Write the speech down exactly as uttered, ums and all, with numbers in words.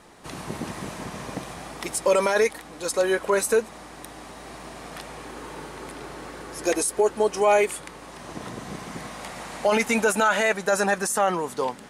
It's automatic, just like requested. It's got the sport mode drive. Only thing does not have, it doesn't have the sunroof though.